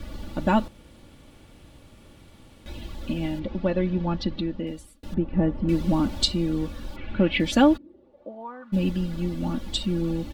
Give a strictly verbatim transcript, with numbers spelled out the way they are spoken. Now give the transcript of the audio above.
about and whether you want to do this because you want to coach yourself, or maybe you want to